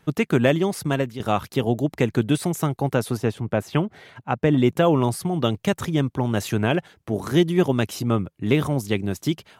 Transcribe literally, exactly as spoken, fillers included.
Notez que l'Alliance Maladies Rares, qui regroupe quelques deux cent cinquante associations de patients, appelle l'État au lancement d'un quatrième plan national pour réduire au maximum l'errance diagnostique